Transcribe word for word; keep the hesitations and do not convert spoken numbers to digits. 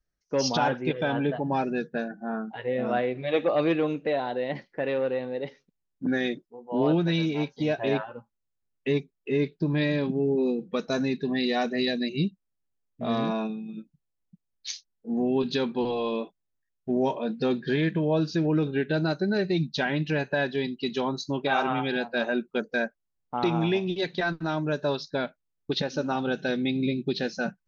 को मार स्टार्क की दिया फैमिली जाता को है। मार देता है, हाँ। अरे हाँ। भाई मेरे को अभी रूंगटे आ रहे हैं, खड़े हो रहे हैं मेरे। नहीं, वो वो बहुत नहीं, खतरनाक एक सीन या था एक यार। एक एक तुम्हें वो, पता नहीं तुम्हें याद है या नहीं, हम्म। आ, वो जब वो द ग्रेट वॉल से वो लोग रिटर्न आते हैं ना, तो एक जाइंट रहता है जो इनके जॉन स्नो के हाँ आर्मी हाँ में हाँ रहता है, हाँ हेल्प करता है। हाँ हाँ टिंगलिंग हाँ या क्या नाम रहता है उसका, कुछ ऐसा नाम रहता है, मिंगलिंग कुछ ऐसा।